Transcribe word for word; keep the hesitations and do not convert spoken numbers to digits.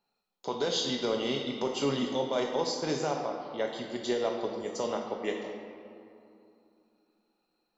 Podeszli do niej i poczuli obaj ostry zapach, jaki wydziela podniecona kobieta.